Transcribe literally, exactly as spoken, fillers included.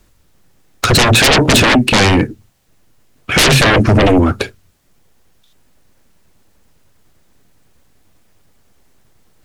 가장 즐겁고 재밌게 해볼 수 있는 부분인 것 같아요.